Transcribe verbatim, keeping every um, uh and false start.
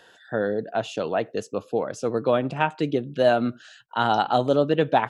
heard a show like this before. So we're going to have to give them uh, a little bit of background